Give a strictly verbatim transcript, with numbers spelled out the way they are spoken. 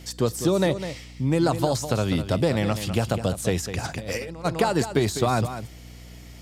situazione nella vostra vita. Bene, è una figata pazzesca e non accade spesso, anzi